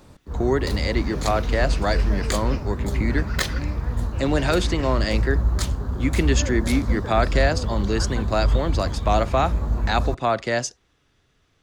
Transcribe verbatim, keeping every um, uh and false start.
Record and edit your podcast right from your phone or computer. And when hosting on Anchor, you can distribute your podcast on listening platforms like Spotify, Apple Podcasts,